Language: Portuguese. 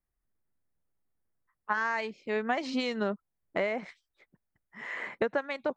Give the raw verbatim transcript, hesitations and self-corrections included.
Ai, eu imagino. É, eu também tô